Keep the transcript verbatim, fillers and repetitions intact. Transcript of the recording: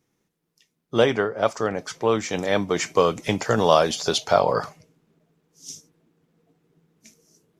Later, after an explosion, Ambush Bug internalized this power.